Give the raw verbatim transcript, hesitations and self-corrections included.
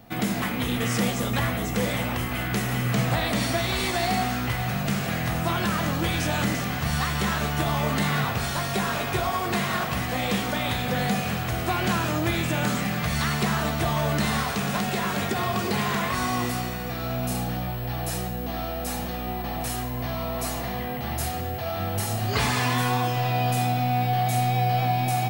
I need a sense of atmosphere. Hey baby, for lots of reasons, I gotta go now, I gotta go now. Hey baby, for lots of reasons, I gotta go now, I gotta go now. Now.